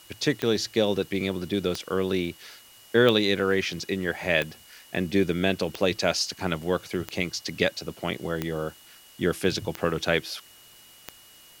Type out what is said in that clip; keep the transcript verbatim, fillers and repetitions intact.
particularly skilled at being able to do those early early iterations in your head and do the mental play tests to kind of work through kinks to get to the point where your your physical prototypes